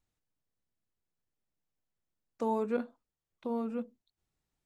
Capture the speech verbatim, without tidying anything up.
Doğru. Doğru.